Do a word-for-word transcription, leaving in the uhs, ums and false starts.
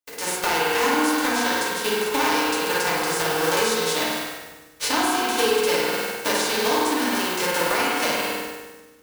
Despite Adam's pressure to keep quiet to protect his own relationship, Chelsea caved in, but she ultimately did the right thing.